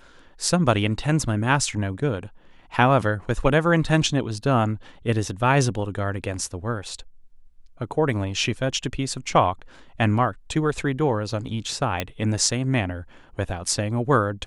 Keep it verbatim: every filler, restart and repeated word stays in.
Somebody intends my master no good. However, with whatever intention it was done, it is advisable to guard against the worst." Accordingly, she fetched a piece of chalk, and marked two or three doors on each side in the same manner, without saying a word